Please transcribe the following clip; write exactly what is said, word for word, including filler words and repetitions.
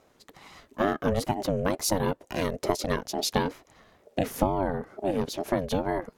Uh, I'm just getting some mics set up and testing out some stuff before we have some friends over